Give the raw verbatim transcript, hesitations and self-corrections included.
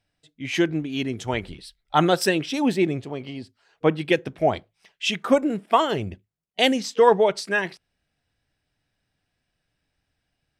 you shouldn't be eating Twinkies. I'm not saying she was eating Twinkies, but you get the point. She couldn't find any store-bought snacks